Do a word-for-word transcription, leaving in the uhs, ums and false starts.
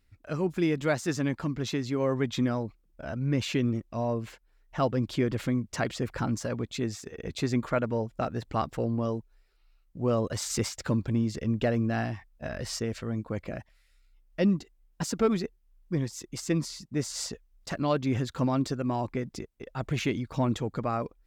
hopefully addresses and accomplishes your original uh, mission of helping cure different types of cancer, which is which is incredible that this platform will will assist companies in getting there uh, safer and quicker. And I suppose, you know, since this technology has come onto the market, I appreciate you can't talk about